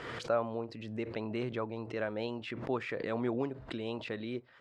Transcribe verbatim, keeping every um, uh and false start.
gostava muito de depender de alguém inteiramente. Poxa, é o meu único cliente ali,